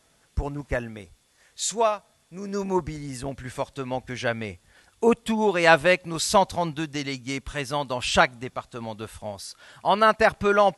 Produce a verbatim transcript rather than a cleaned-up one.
pour nous calmer. Soit nous nous mobilisons plus fortement que jamais, autour et avec nos cent trente-deux délégués présents dans chaque département de France, en interpellant